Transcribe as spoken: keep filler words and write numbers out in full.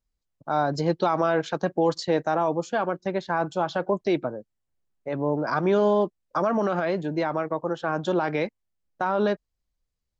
আহ যেহেতু আমার সাথে পড়ছে, তারা অবশ্যই আমার থেকে সাহায্য আশা করতেই পারে। এবং আমিও, আমার মনে হয় যদি আমার কখনো সাহায্য লাগে তাহলে